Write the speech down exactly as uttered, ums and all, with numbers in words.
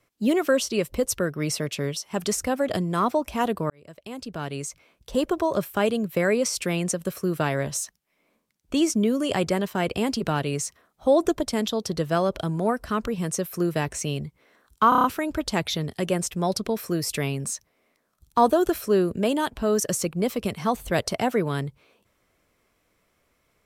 University of Pittsburgh researchers have discovered a novel category of antibodies capable of fighting various strains of the flu virus. These newly identified antibodies hold the potential to develop a more comprehensive flu vaccine, offering protection against multiple flu strains. Although the flu may not pose a significant health threat to everyone,